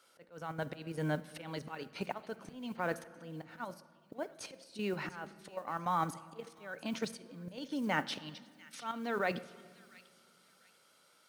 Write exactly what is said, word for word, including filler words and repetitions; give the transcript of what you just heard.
that goes on the baby's and the family's body. Pick out the cleaning products to clean the house. What tips do you have for our moms if they're interested in making that change from their regular